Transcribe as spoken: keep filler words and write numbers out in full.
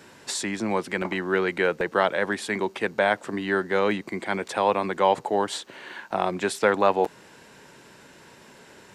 season was going to be really good. They brought every single kid back from a year ago. You can kind of tell it on the golf course, um, just their level.